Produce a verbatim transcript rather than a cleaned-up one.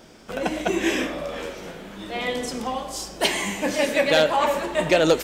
And some hearts. If you're gonna cough. Gotta look